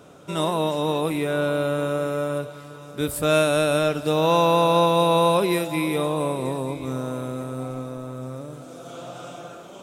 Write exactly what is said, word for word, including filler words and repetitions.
ناید به فردای قیامت.